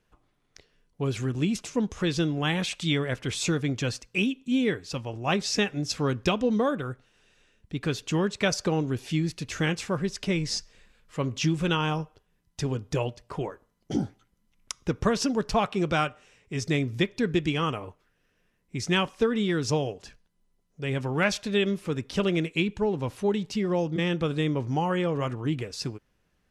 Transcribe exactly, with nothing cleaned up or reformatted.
was released from prison last year after serving just eight years of a life sentence for a double murder because George Gascon refused to transfer his case from juvenile to adult court. The person we're talking about is named Victor Bibbiano. He's now thirty years old. They have arrested him for the killing in April of a forty-two-year-old man by the name of Mario Rodriguez, who